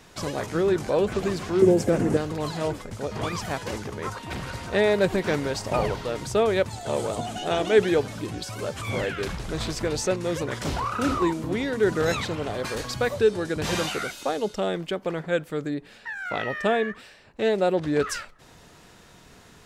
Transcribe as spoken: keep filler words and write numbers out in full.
So I'm like, really? Both of these brutals got me down to one health? Like, what, what is happening to me? And I think I missed all of them. So, yep. Oh, well. Uh, maybe you'll get used to that before I did. And she's going to send those in a completely weirder direction than I ever expected. We're going to hit them for the final time, jump on her head for the final time, and that'll be it.